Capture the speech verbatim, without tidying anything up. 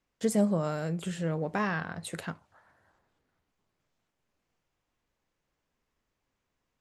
之前和就是我爸去看。